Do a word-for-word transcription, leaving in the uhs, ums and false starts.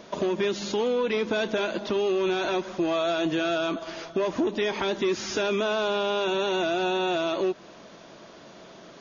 في الصور فتأتون أفواجا وفتحت السماء